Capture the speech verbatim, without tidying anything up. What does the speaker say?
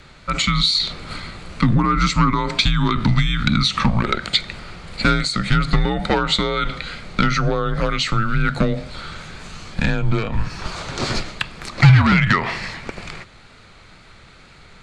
matches. But what I just read off to you, I believe, is correct. Okay, so here's the Mopar side. There's your wiring harness for your vehicle. And, um, and you're ready to go.